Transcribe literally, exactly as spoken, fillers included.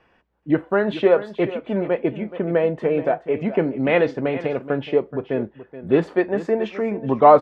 Your friendships, your friendships, if you can, if you can maintain, if you can manage to maintain a friendship within this fitness industry, regardless